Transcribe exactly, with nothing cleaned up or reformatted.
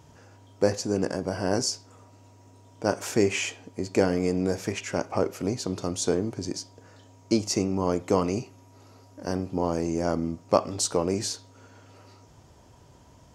better than it ever has. That fish is going in the fish trap hopefully sometime soon, because it's eating my gonny and my um, button scollies.